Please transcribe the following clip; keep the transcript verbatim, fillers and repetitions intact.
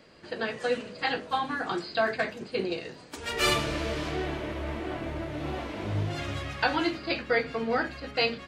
Tonight played Lieutenant Palmer on Star Trek Continues. I wanted to take a break from work to thank